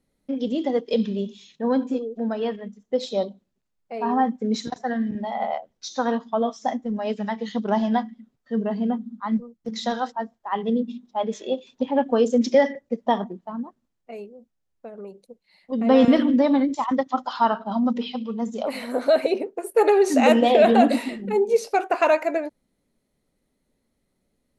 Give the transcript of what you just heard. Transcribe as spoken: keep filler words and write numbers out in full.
جديد هتتقبلي. لو انت مم. مميزه، انت سبيشال. فاهمه؟ ايوه. انت مش مثلا آه، تشتغلي خلاص، لا انت مميزه، معاكي خبره هنا، خبره هنا، عندك مم. شغف، عايزه تتعلمي، مش عارف ايه، دي حاجه كويسه، انت كده تتاخدي. فاهمه؟ ايوه، فاهميكي. وتبين انا لهم دايما ان انت عندك فرط حركه، هم بيحبوا الناس دي قوي. ايوه، بس انا مش اقسم بالله قادره. بيموتوا ما فيهم. عنديش فرط حركه انا.